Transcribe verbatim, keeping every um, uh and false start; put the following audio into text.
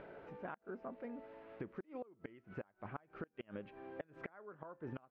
attack or something. So pretty low base attack, but high crit damage, and the Skyward Harp is not